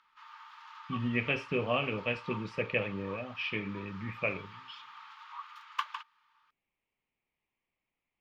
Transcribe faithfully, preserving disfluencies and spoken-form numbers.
Il y restera le reste de sa carrière chez les Buffaloes.